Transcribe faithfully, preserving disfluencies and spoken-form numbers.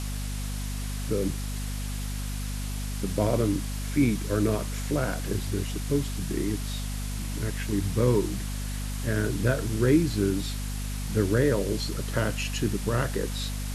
the, the bottom feet are not flat as they're supposed to be. It's actually bowed, and that raises the rails attached to the brackets